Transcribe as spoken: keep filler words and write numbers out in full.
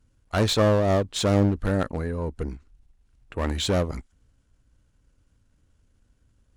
I saw out sound apparently open. twenty-seven.